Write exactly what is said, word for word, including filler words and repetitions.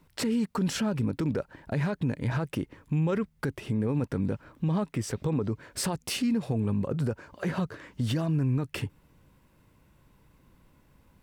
ꯆꯍꯤ ꯀꯨꯟꯊ꯭ꯔꯥꯒꯤ ꯃꯇꯨꯡꯗ ꯑꯩꯍꯥꯛꯅ ꯑꯩꯍꯥꯛꯀꯤ ꯃꯔꯨꯞꯀ ꯊꯦꯡꯅꯕ ꯃꯇꯝꯗ ꯃꯍꯥꯛꯀꯤ ꯁꯛꯐꯝ ꯑꯗꯨ ꯁꯥꯊꯤꯅ ꯍꯣꯡꯂꯝꯕ ꯑꯗꯨꯗ ꯑꯩꯍꯥꯛ ꯌꯥꯝꯅ ꯉꯛꯈꯤ ꯫